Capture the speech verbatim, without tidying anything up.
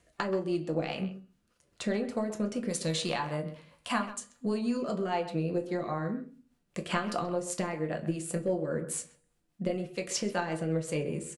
I will lead the way." Turning towards Monte Cristo, she added, "Count, will you oblige me with your arm?" The Count almost staggered at these simple words. Then he fixed his eyes on Mercedes.